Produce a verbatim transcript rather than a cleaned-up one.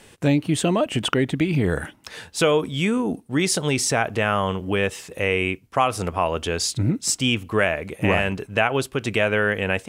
Thank you so much. It's great to be here. So you recently sat down with a Protestant apologist, mm-hmm. Steve Gregg, right. and that was put together in, I think